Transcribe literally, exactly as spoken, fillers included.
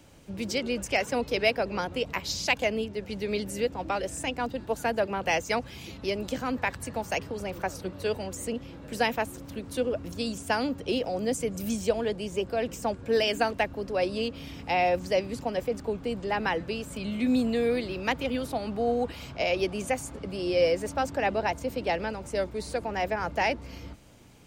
Le budget de l'éducation au Québec a augmenté à chaque année depuis deux mille dix-huit. On parle de cinquante-huit pour cent d'augmentation. Il y a une grande partie consacrée aux infrastructures. On le sait, plus infrastructures vieillissantes. Et on a cette vision là, des écoles qui sont plaisantes à côtoyer. Euh, vous avez vu ce qu'on a fait du côté de la Malbaie. C'est lumineux, les matériaux sont beaux. Euh, il y a des, as- des euh, espaces collaboratifs également. Donc, c'est un peu ça qu'on avait en tête.